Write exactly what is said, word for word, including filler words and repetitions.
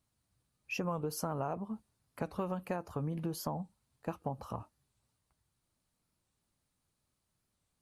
Chemin de Saint-Labre, quatre-vingt-quatre mille deux cents Carpentras